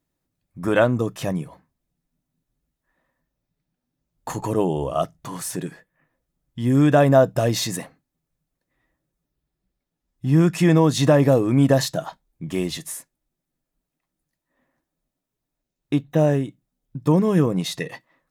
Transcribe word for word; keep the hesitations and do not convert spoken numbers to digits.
グランドキャニオン。心を圧倒する雄大な大自然。悠久の時代が生み出した芸術。一体どのようにして